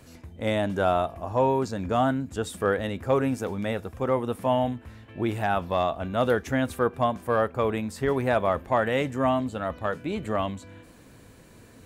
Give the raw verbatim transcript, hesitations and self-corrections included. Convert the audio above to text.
and uh, a hose and gun just for any coatings that we may have to put over the foam. We have uh, another transfer pump for our coatings. Here we have our Part A drums and our Part B drums.